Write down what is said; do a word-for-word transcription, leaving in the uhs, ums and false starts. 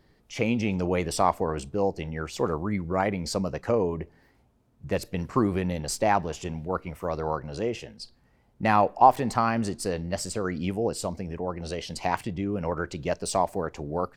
changing the way the software was built, and you're sort of rewriting some of the code that's been proven and established and working for other organizations. Now, oftentimes it's a necessary evil. It's something that organizations have to do in order to get the software to work